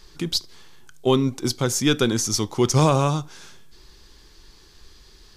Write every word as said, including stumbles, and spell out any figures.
gibst und es passiert, dann ist es so kurz, ah,